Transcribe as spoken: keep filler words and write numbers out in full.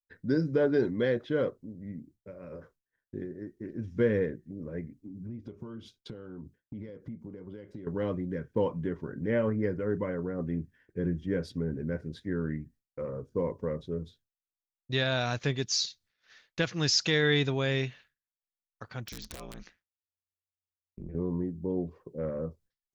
This doesn't match up. Uh, it, it's bad. Like at least the first term, he had people that was actually around him that thought different. Now he has everybody around him that is yes men, and that's a scary uh, thought process. Yeah, I think it's definitely scary the way our country's going. You know, me both. Uh,